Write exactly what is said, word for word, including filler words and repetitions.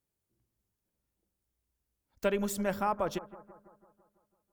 Tady musíme chápat, že